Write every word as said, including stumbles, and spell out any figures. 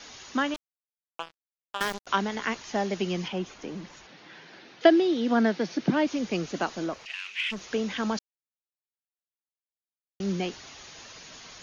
My name is I'm an actor living in Hastings. For me, one of the surprising things about the lockdown has been how much nature